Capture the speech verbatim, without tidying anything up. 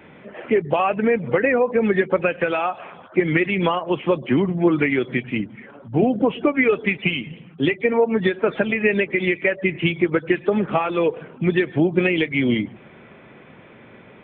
कि बाद में बड़े होकर मुझे पता चला कि मेरी माँ उस वक्त झूठ बोल रही होती थी। भूख उसको भी होती थी, लेकिन वो मुझे तसल्ली देने के लिए कहती थी कि बच्चे तुम खा लो, मुझे भूख नहीं लगी हुई।